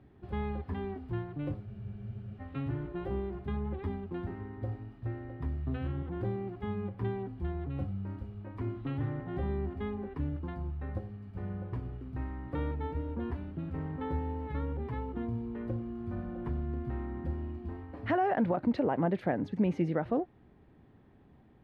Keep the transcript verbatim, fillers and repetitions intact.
Hello and welcome to Like-Minded Friends with me, Susie Ruffle.